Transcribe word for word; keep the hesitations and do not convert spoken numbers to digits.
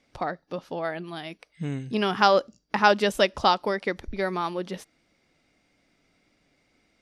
park before, and like hmm. you know how how just like clockwork your your mom would just